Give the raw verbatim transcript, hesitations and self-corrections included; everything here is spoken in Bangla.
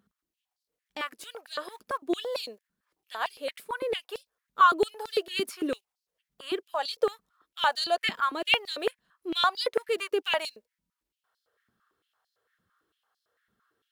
একজন গ্রাহক তো বললেন তার হেডফোনে নাকি আগুন ধরে গিয়েছিল। এর ফলে তো আদালতে আমাদের নামে মামলা ঠুকে দিতে পারেন।